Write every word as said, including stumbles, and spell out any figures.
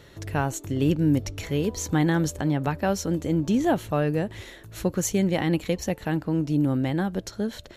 Podcast Leben mit Krebs. Mein Name ist Anja Backhaus und in dieser Folge fokussieren wir eine Krebserkrankung, die nur Männer betrifft